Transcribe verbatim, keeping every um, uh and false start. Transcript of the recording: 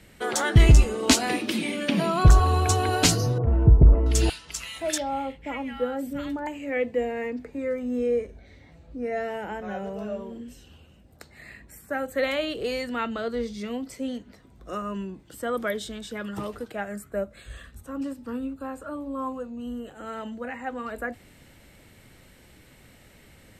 Hey y'all, so I'm done getting my hair done, period. Yeah, I know. So today is my mother's Juneteenth um celebration. She having a whole cookout and stuff. So I'm just bringing you guys along with me. Um, what I have on is I